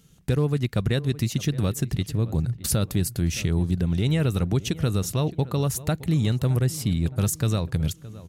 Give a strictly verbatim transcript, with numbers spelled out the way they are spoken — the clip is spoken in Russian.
первого декабря две тысячи двадцать третьего года. В соответствующее уведомление разработчик разослал около ста клиентам в России, рассказал Коммерсант.